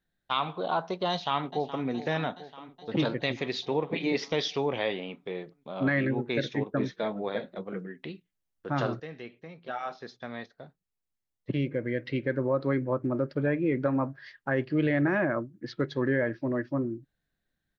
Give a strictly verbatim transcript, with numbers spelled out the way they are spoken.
शाम को आते क्या है, शाम को अपन मिलते हैं ना, तो ठीक है चलते हैं ठीक। फिर स्टोर पे। ये इसका स्टोर है यहीं पे, नहीं नहीं, वीवो के उधर पे स्टोर पे एकदम। इसका वो है अवेलेबिलिटी। तो हाँ हाँ। चलते हैं, देखते हैं क्या सिस्टम है इसका। ठीक है भैया ठीक है, तो बहुत वही बहुत मदद हो जाएगी एकदम। अब आई क्यू लेना है, अब इसको छोड़िए आईफोन वाईफोन।